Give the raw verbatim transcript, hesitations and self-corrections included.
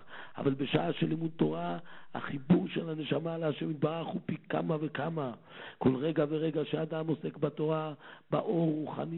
אבל בשעה של לימוד תורה, החיבור של הנשמה להשם יתברך הוא פי כמה וכמה. כל רגע ורגע שאדם עוסק בתורה, באור רוחני